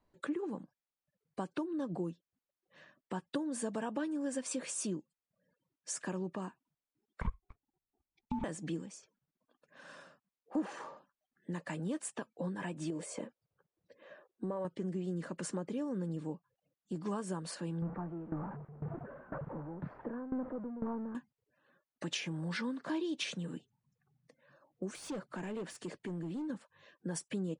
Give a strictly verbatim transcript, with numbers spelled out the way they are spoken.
клювом, потом ногой, потом забарабанил изо всех сил. Скорлупа разбилась. Уф, наконец-то он родился. Мама-пингвиниха посмотрела на него и глазам своим не поверила. Вот странно, подумала она, почему же он коричневый? У всех королевских пингвинов на спине